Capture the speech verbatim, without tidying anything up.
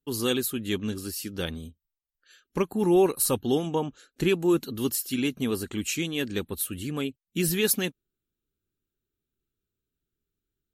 в зале судебных заседаний. Прокурор с опломбом требует двадцатилетнего заключения для подсудимой, известной